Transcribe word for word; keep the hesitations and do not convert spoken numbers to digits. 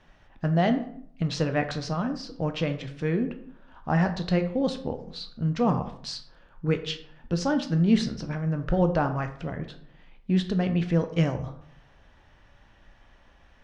And then, instead of exercise or change of food, I had to take horse balls and draughts, which, besides the nuisance of having them poured down my throat, used to make me feel ill.